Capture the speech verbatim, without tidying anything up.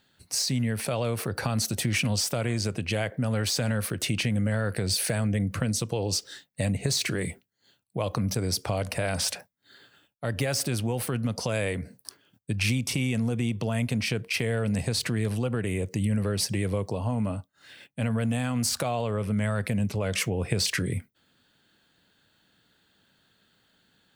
Senior Fellow for Constitutional Studies at the Jack Miller Center for Teaching America's Founding Principles and History. Welcome to this podcast. Our guest is Wilfred McClay, the G T and Libby Blankenship Chair in the History of Liberty at the University of Oklahoma, and a renowned scholar of American intellectual history.